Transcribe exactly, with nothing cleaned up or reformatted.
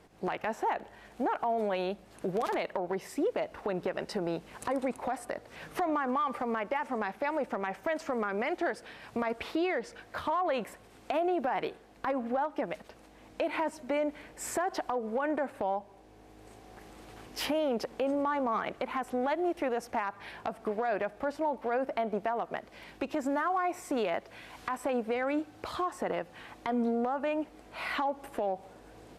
like I said, not only want it or receive it when given to me, I request it from my mom, from my dad, from my family, from my friends, from my mentors, my peers, colleagues, anybody. I welcome it. It has been such a wonderful change in my mind. It has led me through this path of growth, of personal growth and development, because now I see it as a very positive and loving, helpful